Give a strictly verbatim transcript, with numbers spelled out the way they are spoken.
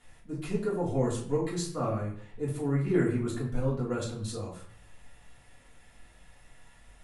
The kick of a horse broke his thigh, and for a year he was compelled to rest himself.